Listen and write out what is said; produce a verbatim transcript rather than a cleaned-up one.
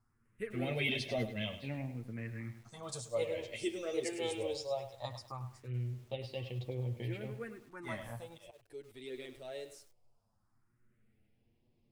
Hit the one where you just drove around. Hit and Run was amazing. I think it was just road rage. Hit and Run was, Hit and Run was like Xbox and PlayStation two. I'm pretty sure. Do you remember when, when yeah. like things had good video game tie-ins?